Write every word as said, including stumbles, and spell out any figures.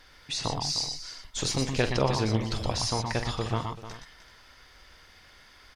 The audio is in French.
puissance soixante-quatorze mille trois cent quatre-vingts